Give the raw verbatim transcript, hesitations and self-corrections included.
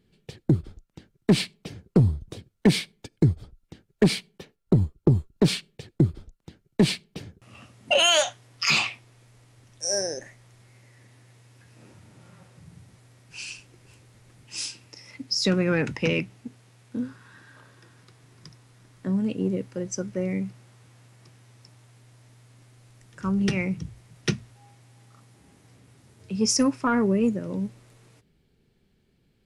Still think I went pig. I want to eat it, but it's up there. Come here. He's so far away, though.